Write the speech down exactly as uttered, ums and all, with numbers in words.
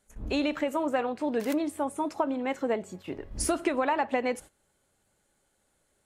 Et il est présent aux alentours de deux mille cinq cents à trois mille mètres d'altitude. Sauf que voilà, la planète